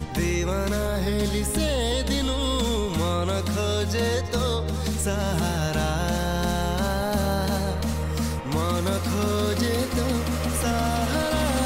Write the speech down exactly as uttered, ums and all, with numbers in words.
दीवाना हेली से दिनू मन खोजे तो सहारा, मन खोजे तो सहारा।